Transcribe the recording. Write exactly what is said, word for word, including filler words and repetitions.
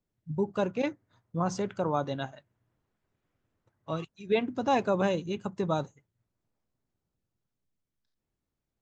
Book करके वहाँ set करवा देना है। और इवेंट पता है कब है? एक हफ्ते बाद है।